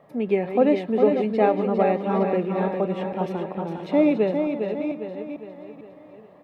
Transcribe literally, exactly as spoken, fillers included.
میگه خودش میگفت این جوونا باید همو ببینن خودشون پسند کنن. چه عیبه؟